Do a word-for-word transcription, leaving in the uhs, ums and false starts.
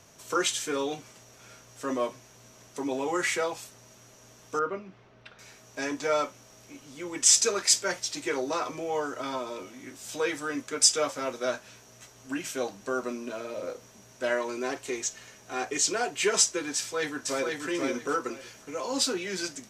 first fill from a from a lower shelf bourbon, and uh, you would still expect to get a lot more uh, flavor and good stuff out of that refilled bourbon uh, barrel in that case. Uh, it's not just that it's flavored by flavored the premium by bourbon, but it also uses the